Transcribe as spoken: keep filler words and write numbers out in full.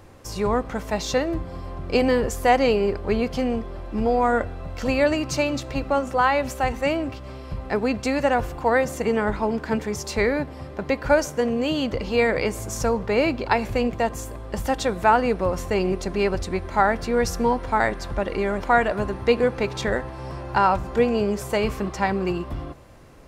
It's your profession in a setting where you can more clearly change people's lives, I think. And we do that, of course, in our home countries too, but because the need here is so big, I think that's such a valuable thing to be able to be part. You're a small part, but you're part of the bigger picture of bringing safe and timely